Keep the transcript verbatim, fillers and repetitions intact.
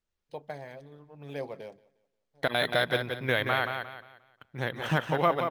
ตัวแปรมันเร็วกว่าเดิมกลายกลายเป็นเหนื่อยมากเหนื่อยมากเพราะว่ามัน